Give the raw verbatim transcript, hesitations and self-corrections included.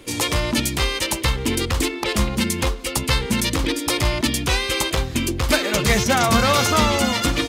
Pero qué sabroso.